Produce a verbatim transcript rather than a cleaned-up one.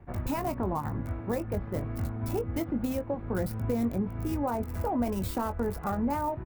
panic alarm, brake assist. Take this vehicle for a spin and see why so many shoppers are now